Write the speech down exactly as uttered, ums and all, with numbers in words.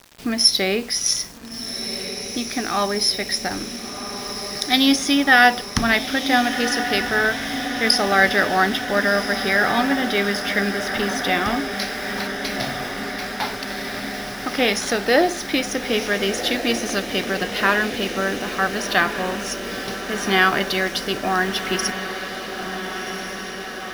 mistakes, you can always fix them. And you see that when I put down the piece of paper, there's a larger orange border over here. All I'm going to do is trim this piece down. Okay, so this piece of paper, these two pieces of paper, the pattern paper, the harvest apples, is now adhered to the orange piece of paper.